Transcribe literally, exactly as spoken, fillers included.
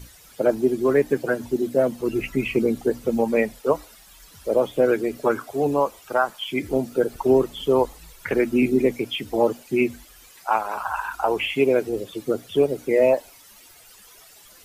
tra virgolette tranquillità un po' difficile in questo momento, però serve che qualcuno tracci un percorso credibile che ci porti a, a uscire da questa situazione che è